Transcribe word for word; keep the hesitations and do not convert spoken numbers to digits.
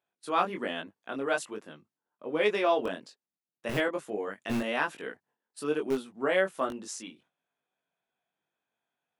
So out he ran, and the rest with him. Away they all went, the hare before, and they after, so that it was rare fun to see.